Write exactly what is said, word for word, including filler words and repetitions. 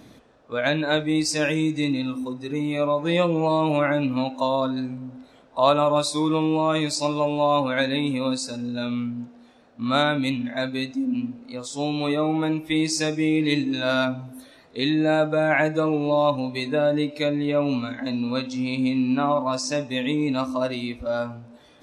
وعن أبي سعيد الخدري رضي الله عنه قال قال رسول الله صلى الله عليه وسلم ما من عبد يصوم يوما في سبيل الله إلا باعد الله بذلك اليوم عن وجهه النار سبعين خريفا